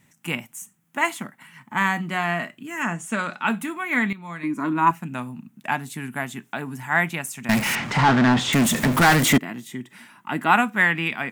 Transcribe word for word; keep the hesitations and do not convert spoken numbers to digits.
gets better. And uh, yeah, so I do my early mornings. I'm laughing though. Attitude of gratitude. It was hard yesterday to have an attitude, a gratitude attitude. I got up early. I